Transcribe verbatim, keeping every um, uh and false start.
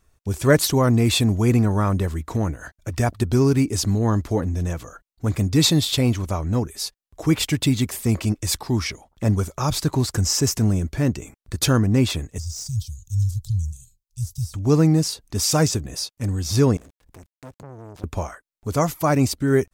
With threats to our nation waiting around every corner, adaptability is more important than ever. When conditions change without notice, quick strategic thinking is crucial. And with obstacles consistently impending, determination is essential in overcoming them. It's this willingness, decisiveness, and resilience that sets us apart. With our fighting spirit,